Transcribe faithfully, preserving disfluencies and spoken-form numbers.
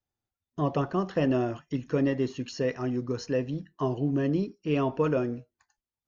En tant qu'entraîneur, il connaît des succès en Yougoslavie, en Roumanie et en Pologne.